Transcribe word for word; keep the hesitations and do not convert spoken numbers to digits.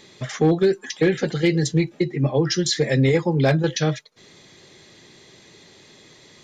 Vogel, stellvertretendes Mitglied im Ausschuss für Ernährung, Landwirtschaft